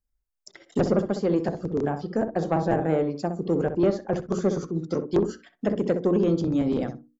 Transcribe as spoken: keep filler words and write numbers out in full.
La seva especialitat fotogràfica es basa a realitzar fotografies als processos constructius d'arquitectura i enginyeria.